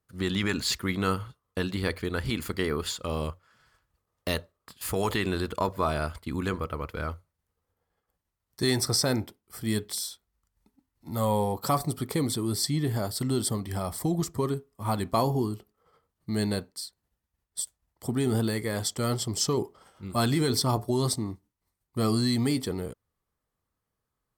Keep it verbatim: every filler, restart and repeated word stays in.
vi alligevel screener alle de her kvinder helt forgæves, og at fordelene lidt opvejer de ulemper, der måtte være. Det er interessant, fordi at når Kræftens Bekæmpelse er ude at sige det her, så lyder det som, de har fokus på det, og har det i baghovedet, men at problemet heller ikke er større end som så. Mm. Og alligevel så har Brodersen været ude i medierne